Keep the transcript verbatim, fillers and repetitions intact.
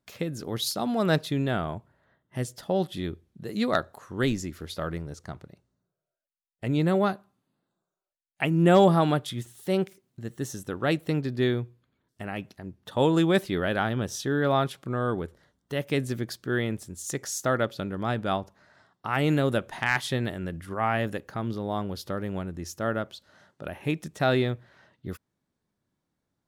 kids, or someone that you know has told you that you are crazy for starting this company. And you know what? I know how much you think that this is the right thing to do, and I, I'm totally with you, right? I am a serial entrepreneur with decades of experience and six startups under my belt. I know the passion and the drive that comes along with starting one of these startups, but I hate to tell you, you're